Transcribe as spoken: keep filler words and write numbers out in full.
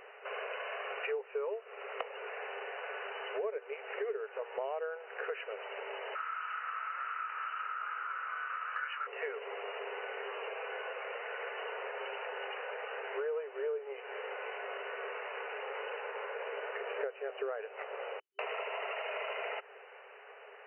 Fuel fill. What a neat scooter. It's a modern Cushman. Cushman two. Really, really neat. Just got a chance to ride it.